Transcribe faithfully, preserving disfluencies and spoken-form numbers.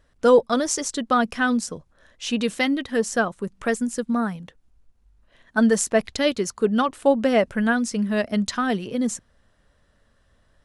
Though unassisted by counsel, she defended herself with presence of mind, and the spectators could not forbear pronouncing her entirely innocent.